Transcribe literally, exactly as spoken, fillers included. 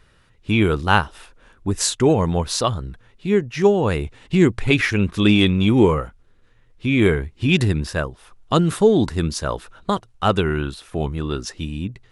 Here laugh, with storm or sun, here joy, here patiently endure. Here heed himself, unfold himself, not others' formulas heed.